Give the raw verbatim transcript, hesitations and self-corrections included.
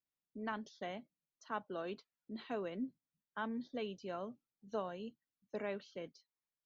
Nantlle, tabloid, nhywyn, amhleidiol, ddoe, ddrewllyd.